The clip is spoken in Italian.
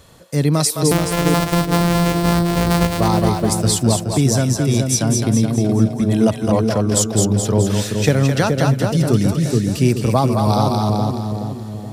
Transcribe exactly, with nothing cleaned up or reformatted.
è rimasto pare questa sua pesantezza anche nei colpi, nell'approccio allo scontro. C'erano già tanti titoli che provavano a